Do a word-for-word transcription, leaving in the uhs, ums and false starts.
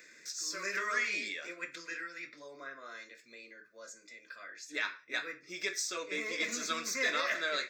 So Literally, it would literally blow my mind if Maynard wasn't in Cars three. Yeah, yeah. Would... He gets so big, he gets his own spin-off, and they're like,